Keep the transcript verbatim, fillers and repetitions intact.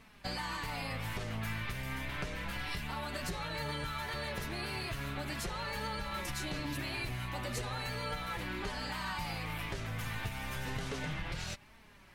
life. I want the joy of the Lord to lift me. I want the joy of the Lord to change me. I want the joy of the Lord in my life.